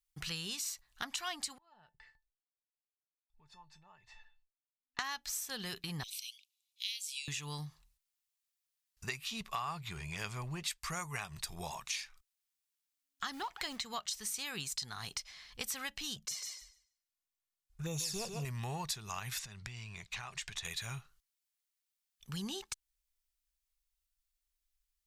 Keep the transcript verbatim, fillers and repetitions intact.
Please, I'm trying to work. What's on tonight? Absolutely nothing. As usual. They keep arguing over which program to watch. I'm not going to watch the series tonight. It's a repeat. There's certainly more to life than being a couch potato. We need